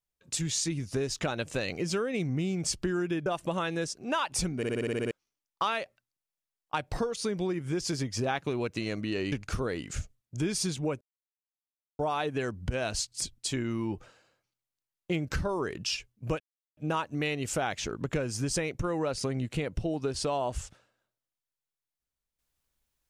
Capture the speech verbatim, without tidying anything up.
to see this kind of thing. Is there any mean-spirited stuff behind this? Not to me. I, I personally believe this is exactly what the N B A should crave. This is what they try their best to encourage, but not manufacture, because this ain't pro wrestling. You can't pull this off